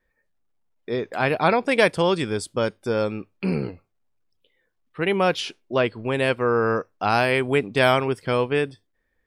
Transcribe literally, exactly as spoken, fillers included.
it, I, I don't think I told you this, but um, pretty much like whenever I went down with COVID,